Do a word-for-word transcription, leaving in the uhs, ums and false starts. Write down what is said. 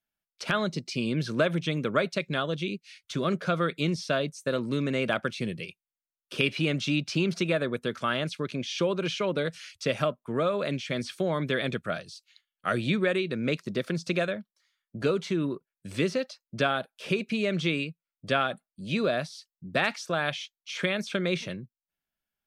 Talented teams leveraging the right technology to uncover insights that illuminate opportunity. K P M G teams together with their clients, working shoulder to shoulder to help grow and transform their enterprise. Are you ready to make the difference together? Go to visit.kpmg.us backslash transformation